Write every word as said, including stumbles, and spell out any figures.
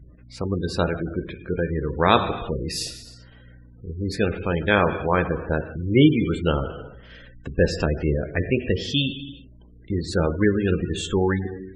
someone decided it would be a good idea to rob the place. And he's going to find out why that, that maybe was not the best idea. I think the heat is uh, really going to be the story